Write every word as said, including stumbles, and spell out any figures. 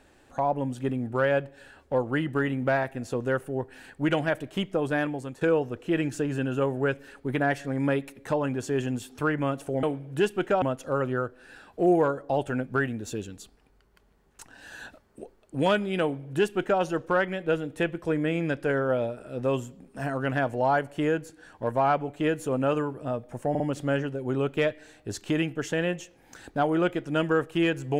problems getting bred or rebreeding back, and so therefore we don't have to keep those animals until the kidding season is over with. We can actually make culling decisions three months, four months, just because months earlier, or alternate breeding decisions. One, you know, just because they're pregnant doesn't typically mean that they're uh, those are going to have live kids or viable kids. So another uh, performance measure that we look at is kidding percentage. Now we look at the number of kids born